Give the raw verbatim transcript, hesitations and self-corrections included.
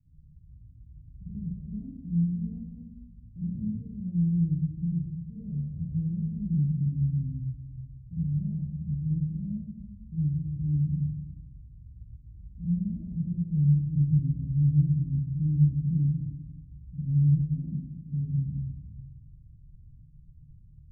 The response incident and everyone needs to be skilled at listening to mission, as well as listening and responding. Another underground computer I went on can be seen. There it is, three times.